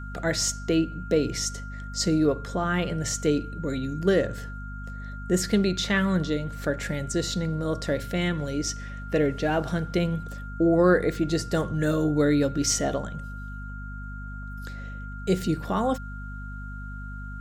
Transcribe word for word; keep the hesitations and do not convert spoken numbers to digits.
are state-based, so you apply in the state where you live. This can be challenging for transitioning military families that are job hunting, or if you just don't know where you'll be settling. If you qualify